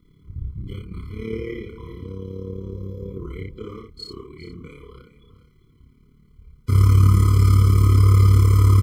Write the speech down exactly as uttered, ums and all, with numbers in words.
Getting hay all raked up so we can bale it.